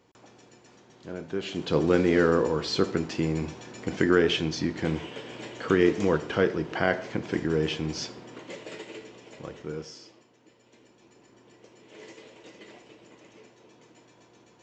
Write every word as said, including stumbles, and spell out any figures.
In addition to linear or serpentine configurations, you can create more tightly packed configurations like this.